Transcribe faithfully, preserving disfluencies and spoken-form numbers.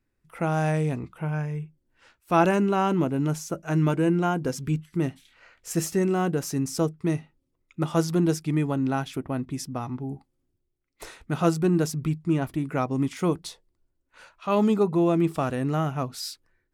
cry and cry. Father-in-law and mother-in-law and mother-in-law does beat me. Sister-in-law does insult me. My husband does give me one lash with one piece bamboo. My husband does beat me after he grabble me throat. How me go go at me father-in-law house?